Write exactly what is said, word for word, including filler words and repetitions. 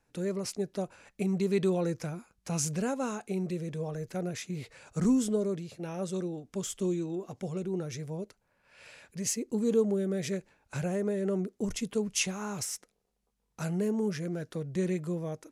To je vlastně ta individualita, ta zdravá individualita našich různorodých názorů, postojů a pohledů na život, kdy si uvědomujeme, že hrajeme jenom určitou část a nemůžeme to dirigovat